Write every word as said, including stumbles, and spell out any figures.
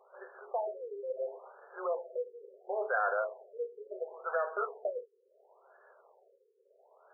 more data, around thirty